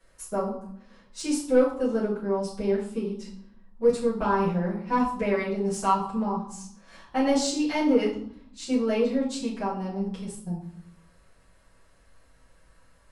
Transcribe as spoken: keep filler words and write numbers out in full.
So she stroked the little girl's bare feet, which were by her, half buried in the soft moss, and as she ended, she laid her cheek on them and kissed them.